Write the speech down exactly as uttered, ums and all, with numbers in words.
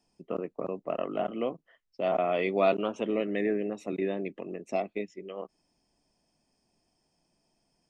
adecuado para hablarlo. O sea, igual no hacerlo en medio de una salida ni por mensaje, sino